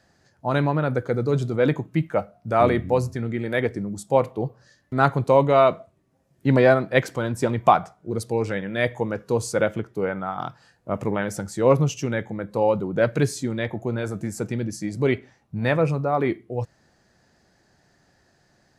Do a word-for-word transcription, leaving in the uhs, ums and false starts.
Onaj moment da kada dođe do velikog pika, da li pozitivnog ili negativnog u sportu, nakon toga ima jedan eksponencijalni pad u raspoloženju. Nekome to se reflektuje na probleme s anksioznošću, nekome to ode u depresiju, neko ko ne zna sa time da se izbori. Nevažno da li